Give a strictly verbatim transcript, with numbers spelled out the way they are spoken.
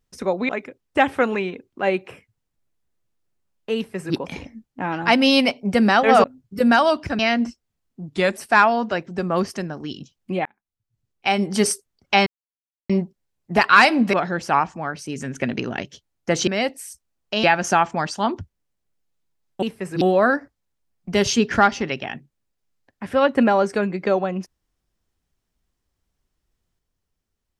to go. We like definitely like a physical yeah. team. I don't know. I mean, DeMelo, a- DeMelo command gets fouled like the most in the league. Yeah. And just, and, and that I'm the, what her sophomore season's going to be like. Does she admits and have a sophomore slump? A physical. Or does she crush it again? I feel like DeMelo's going to go in